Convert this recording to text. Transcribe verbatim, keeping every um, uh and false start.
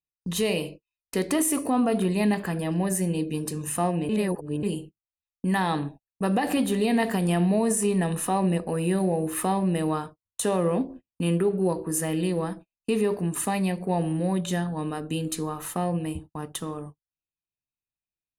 Je, tetesi kwamba Juliana Kanyamozi ni binti mfalme ile ukweli? Naam, babake Juliana Kanyamozi na Mfalme Oyo wa ufalme wa Toro ni ndugu wa kuzaliwa, hivyo kumfanya kuwa mmoja wa mabinti wa wafalme wa Toro.